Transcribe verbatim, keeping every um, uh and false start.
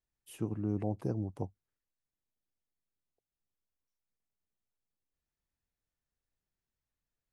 sur le long terme ou pas?